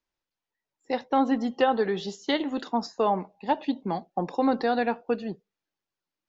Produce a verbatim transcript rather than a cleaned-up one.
Certains éditeurs de logiciels vous transforment gratuitement en promoteur de leurs produits.